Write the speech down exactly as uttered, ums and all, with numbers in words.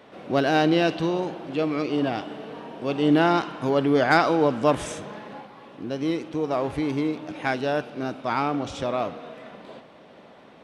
والآنية جمع إناء، والإناء هو الوعاء والظرف الذي توضع فيه الحاجات من الطعام والشراب.